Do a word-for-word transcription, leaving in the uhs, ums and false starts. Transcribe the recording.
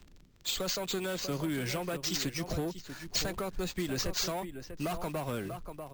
soixante-neuf rue Jean-Baptiste Ducrot, cinquante-neuf mille sept cents Marc-en-Barœul.